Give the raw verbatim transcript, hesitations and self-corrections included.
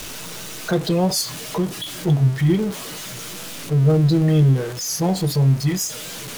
quatorze côte au Goupil, vingt-deux mille cent soixante-dix